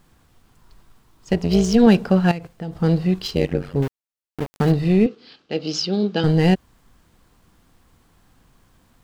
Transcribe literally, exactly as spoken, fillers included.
Cette vision est correcte d'un point de vue qui est le vôtre. D'un point de vue, la vision d'un être